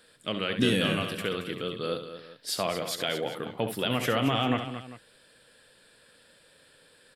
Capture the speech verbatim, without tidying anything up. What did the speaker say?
Oh, like the, yeah. no, not the trilogy, but the Saga of Skywalker. Hopefully, I'm not sure. I'm not. I'm not